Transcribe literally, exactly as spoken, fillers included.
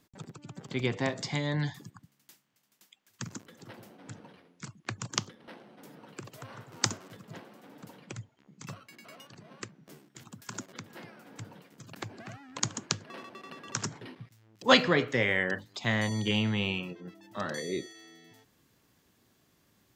to get that ten. Like right there, ten gaming. Alright.